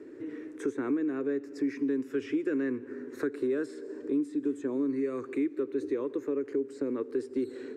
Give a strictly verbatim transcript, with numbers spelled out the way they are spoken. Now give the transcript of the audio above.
Zusammenarbeit zwischen den verschiedenen Verkehrsinstitutionen hier auch gibt, ob das die Autofahrerclubs sind, ob das die